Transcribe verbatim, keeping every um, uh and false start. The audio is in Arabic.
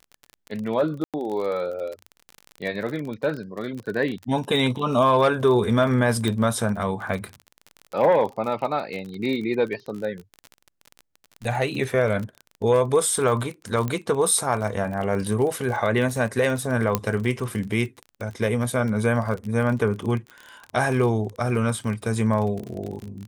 ان والده آه، يعني راجل ملتزم، راجل متدين. ممكن يكون اه والده إمام مسجد مثلا أو حاجة. اه فانا فانا يعني ليه ليه ده بيحصل دايما؟ ده حقيقي فعلا. وبص، لو جيت لو جيت تبص على يعني على الظروف اللي حواليه، مثلا هتلاقي مثلا لو تربيته في البيت، هتلاقي مثلا زي ما ح- زي ما انت بتقول، اهله اهله ناس ملتزمة و-